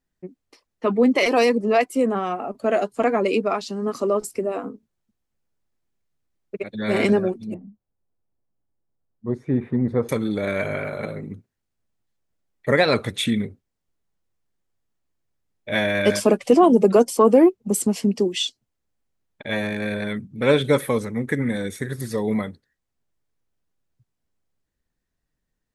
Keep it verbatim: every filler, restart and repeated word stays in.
طب وانت ايه رأيك دلوقتي؟ انا أقرر اتفرج على ايه بقى، عشان انا خلاص كده بجد زهقانة آه، موت يعني. بصي في مسلسل آه، اتفرج على الباتشينو. آه، اتفرجت له على The Godfather بس ما فهمتوش. آه، بلاش جاد فازر، ممكن سيكريت اوف ذا وومن.